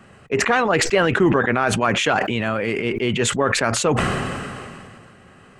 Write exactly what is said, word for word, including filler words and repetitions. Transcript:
it's kind of like Stanley Kubrick and Eyes Wide Shut. You know, it, it just works out so